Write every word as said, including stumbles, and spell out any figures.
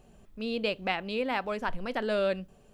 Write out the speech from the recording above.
มีเด็กแบบนี้แหละบริษัทถึงไม่เจริญ